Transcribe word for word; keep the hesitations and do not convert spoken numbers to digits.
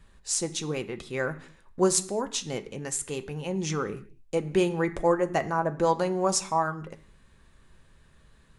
situated here, was fortunate in escaping injury, it being reported that not a building was harmed.